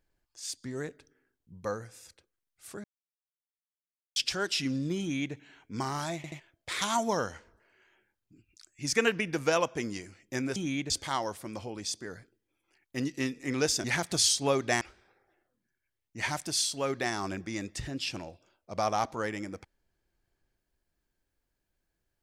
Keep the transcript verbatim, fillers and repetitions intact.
Spirit-birthed fruit. Church, you need my power. He's going to be developing you in this need this power from the Holy Spirit. And, and, and listen, you have to slow down. You have to slow down and be intentional about operating in the power.